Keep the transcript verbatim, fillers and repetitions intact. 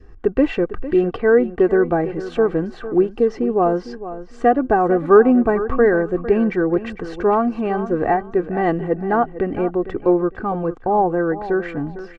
The bishop, being carried thither by his servants, weak as he was, set about averting by prayer the danger which the strong hands of active men had not been able to overcome with all their exertions.